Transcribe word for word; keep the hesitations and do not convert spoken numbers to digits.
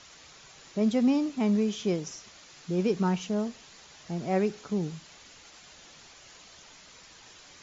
Benjamin Henry Sheares, David Marshall, and Eric Khoo.